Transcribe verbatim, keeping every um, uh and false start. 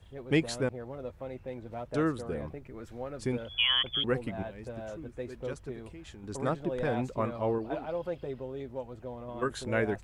It was makes down them here. One of the funny things about that story, them. I think it was one of the, the people recognize that, uh, the truth that they spoke justification to does not depend asked, on know, our will. I, I don't think they believed what was going on. Works so neither